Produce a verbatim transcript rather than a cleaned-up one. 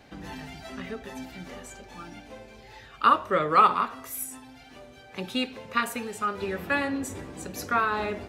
I hope it's a fantastic one. Opera rocks! And keep passing this on to your friends. Subscribe.